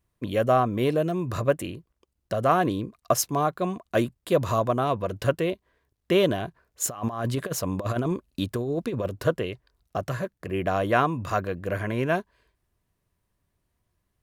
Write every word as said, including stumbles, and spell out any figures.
यदा मेलनं भवति तदानीम् अस्माकम् ऐक्यभावना वर्धते तेन सामाजिकसंवहनम् इतोऽपि वर्धते अतः क्रीडायां भागग्रहणेन